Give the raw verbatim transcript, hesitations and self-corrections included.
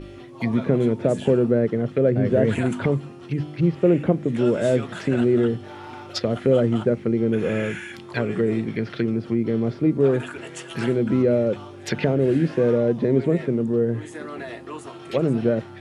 he's becoming a top quarterback, and I feel like he's actually com he's he's feeling comfortable as team leader. So I feel like he's definitely gonna uh, have a great week against Cleveland this week. And my sleeper is gonna be uh, to counter what you said, uh, Jameis Winston, number one in the draft.